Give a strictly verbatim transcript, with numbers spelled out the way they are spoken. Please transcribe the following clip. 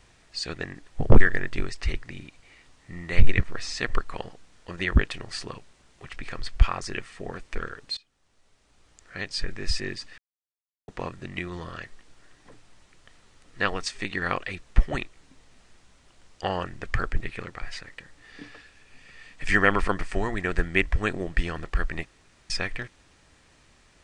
So then what we're going to do is take the negative reciprocal of the original slope, which becomes positive four thirds. Right? So this is above the new line. Now let's figure out a point on the perpendicular bisector. If you remember from before, we know the midpoint will be on the perpendicular bisector.